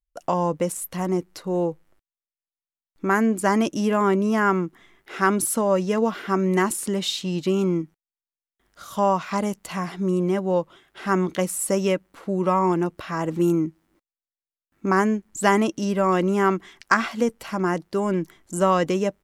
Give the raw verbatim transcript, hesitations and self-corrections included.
آبستن تو. من زن ایرانیم، همسایه و هم نسل شیرین، خواهر تهمینه و هم قصه پوران و پروین. من زن ایرانیم، اهل تمدن، زاده